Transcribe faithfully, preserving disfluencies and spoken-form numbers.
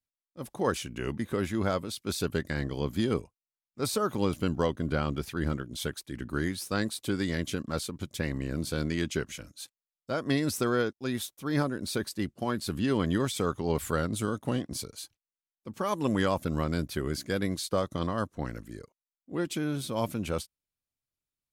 Of course you do, because you have a specific angle of view. The circle has been broken down to three hundred sixty degrees thanks to the ancient Mesopotamians and the Egyptians. That means there are at least three hundred sixty points of view in your circle of friends or acquaintances. The problem we often run into is getting stuck on our point of view, which is often just